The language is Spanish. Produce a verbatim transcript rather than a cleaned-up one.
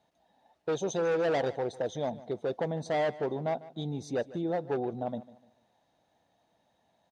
Eso se debe a la reforestación, que fue comenzada por una iniciativa gubernamental.